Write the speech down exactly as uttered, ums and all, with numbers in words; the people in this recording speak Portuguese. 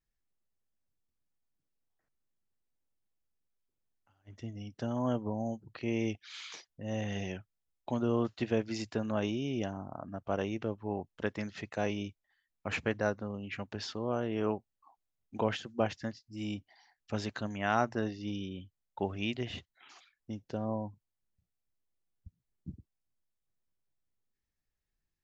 Entendi. Então é bom porque é, quando eu estiver visitando aí a- na Paraíba, eu vou pretendo ficar aí hospedado em João Pessoa. Eu gosto bastante de fazer caminhadas e corridas. Então,